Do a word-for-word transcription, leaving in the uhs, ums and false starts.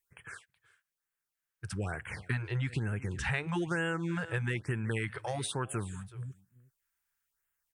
It's whack. And and you can like entangle them, and they can make all sorts of